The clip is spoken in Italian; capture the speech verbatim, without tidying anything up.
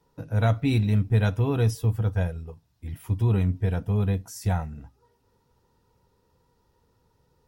Rapì l'imperatore e suo fratello, il futuro imperatore Xian.